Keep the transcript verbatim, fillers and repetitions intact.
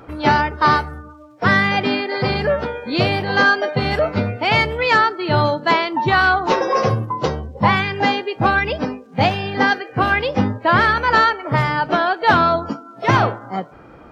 Yard hop, I did a little, yiddle on the fiddle, Henry on the old banjo. Band may be corny, they love it corny, come along and have a go. Joe!